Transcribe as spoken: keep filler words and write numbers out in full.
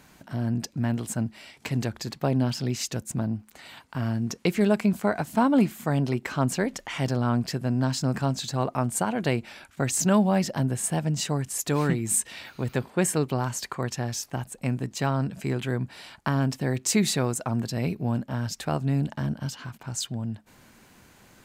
and Mendelssohn, conducted by Nathalie Stutzmann. And if you're looking for a family-friendly concert, head along to the National Concert Hall on Saturday for Snow White and the Seven Short Stories with the Whistle Blast Quartet. That's in the John Field Room. And there are two shows on the day, one at twelve noon and at half past one.